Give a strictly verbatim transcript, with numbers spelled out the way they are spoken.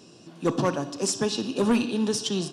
your product, especially every industry is